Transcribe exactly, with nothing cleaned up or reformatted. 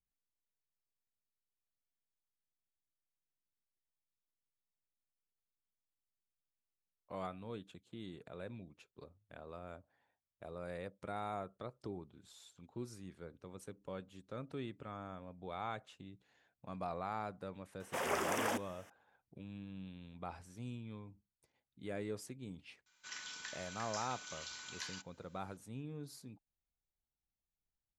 Ó, a noite aqui, ela é múltipla. Ela, ela é para para todos, inclusive. Então você pode tanto ir para uma boate, uma balada, uma festa de rua, um barzinho. E aí é o seguinte, é, na Lapa você encontra barzinhos,